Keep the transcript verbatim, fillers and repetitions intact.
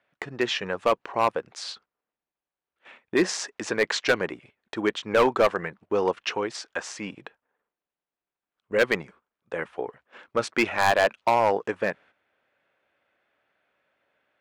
Condition of a province. This is an extremity to which no government will of choice accede. Revenue, therefore, must be had at all events.